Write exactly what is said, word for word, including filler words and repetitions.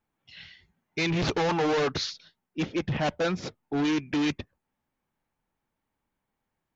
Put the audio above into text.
In his own words, If it happens, we do it.